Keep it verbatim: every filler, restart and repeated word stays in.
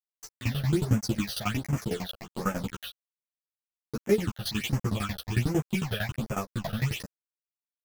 These movements will be sign controls on parameters. The pager position provides visual feedback about the donation.